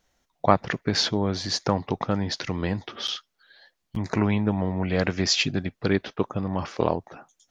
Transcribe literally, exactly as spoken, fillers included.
Quatro pessoas estão tocando instrumentos, incluindo uma mulher vestida de preto tocando uma flauta.